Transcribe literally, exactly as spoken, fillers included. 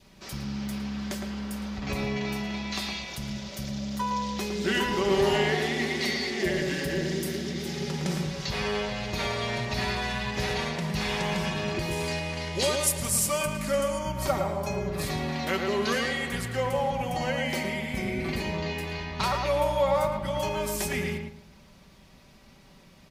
Once the sun comes out and the rain is gone away, I know I'm gonna see